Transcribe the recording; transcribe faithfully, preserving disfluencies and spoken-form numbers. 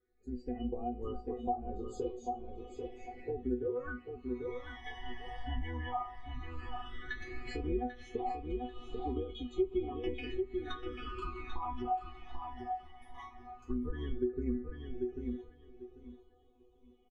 Please stand by for six five as a six five as a six. Open the door. Open the door. And here we are. And here we are. So the next step, so the next step, we'll be actually taking our patient, taking our patient hard drive, hard drive, and putting it into the cleaner, putting it into the cleaner.